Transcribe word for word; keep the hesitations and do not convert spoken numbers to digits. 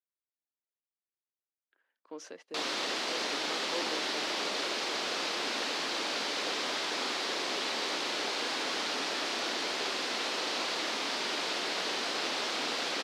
Com certeza, com certeza.